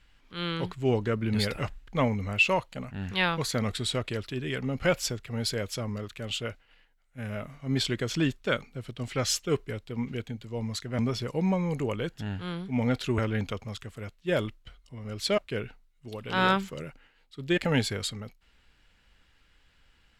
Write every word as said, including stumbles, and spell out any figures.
Mm. Och våga bli Just mer det. öppna om de här sakerna. Mm. Ja. Och sen också söka hjälp tidigare. Men på ett sätt kan man ju säga att samhället kanske eh, har misslyckats lite. Därför att de flesta uppger att de vet inte vad man ska vända sig om man mår dåligt. Mm. Och många tror heller inte att man ska få rätt hjälp om man väl söker vård eller ja. hjälp för det. Så det kan man ju se som ett